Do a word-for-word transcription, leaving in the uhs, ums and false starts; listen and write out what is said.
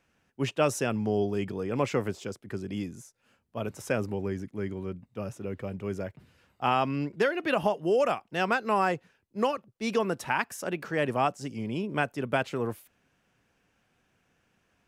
which does sound more legally. I'm not sure if it's just because it is, but it sounds more legal than Daisadoka and Doizak. Um, they're in a bit of hot water. Now, Matt and I, not big on the tax. I did creative arts at uni. Matt did a Bachelor of